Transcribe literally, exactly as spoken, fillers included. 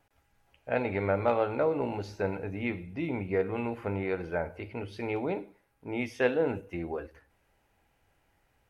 Anegmam aɣelnaw n ummesten d yibeddi mgal unufen yerzan tiknussniwin n yisallen d teywalt.